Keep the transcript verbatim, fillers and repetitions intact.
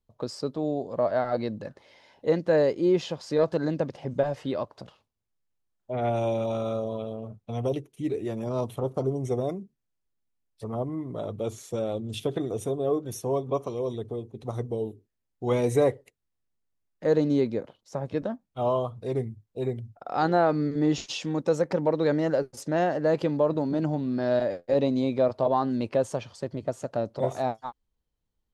قصته رائعة جدا. انت ايه الشخصيات اللي انت بتحبها فيه اكتر؟ آه انا بقالي كتير، يعني انا اتفرجت عليه من زمان. تمام. آه، بس آه مش فاكر الاسامي قوي، بس هو البطل هو اللي كنت كنت بحبه قوي. وزاك. ايرين ييجر، صح كده؟ اه، ايرين ايرين. انا مش متذكر برضو جميع الاسماء، لكن برضو منهم آه، ايرين ييجر طبعا. ميكاسا، شخصية ميكاسا كانت بس رائعة.